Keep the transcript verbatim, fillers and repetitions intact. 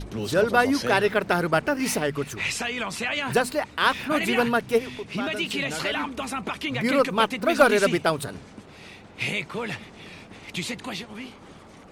जलवायु कार्यकर्ताहरूबाट रिसाएको छु जसले आफ्नो जीवनमा केही विरोध मात्र गरेर बिताउँछन्।